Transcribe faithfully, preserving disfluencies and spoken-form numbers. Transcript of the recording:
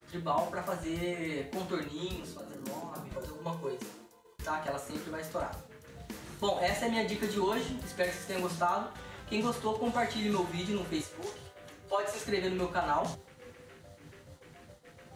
tribal para fazer contorninhos, fazer lobby, fazer alguma coisa, tá? Que ela sempre vai estourar. Bom, essa é a minha dica de hoje, espero que vocês tenham gostado. Quem gostou, compartilhe meu vídeo no Facebook, pode se inscrever no meu canal.